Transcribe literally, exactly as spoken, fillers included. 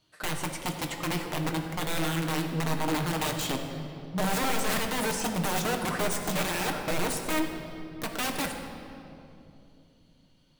klasických tyčkových obrub, které nám dají úrodu mnohem větší. Dále na zahradě visí udážný kuchyňský hrách, roste taková ta